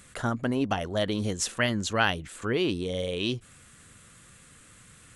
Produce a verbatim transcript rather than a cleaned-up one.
company by letting his friends ride free, eh?